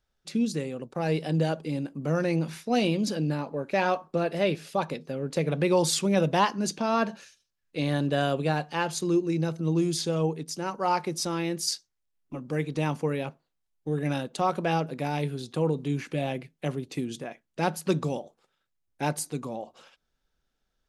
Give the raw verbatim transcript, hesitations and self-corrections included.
Tuesday, it'll probably end up in burning flames and not work out. But hey, fuck it. We're taking a big old swing of the bat in this pod, and uh, we got absolutely nothing to lose. So it's not rocket science. I'm going to break it down for you. We're going to talk about a guy who's a total douchebag every Tuesday. That's the goal. That's the goal.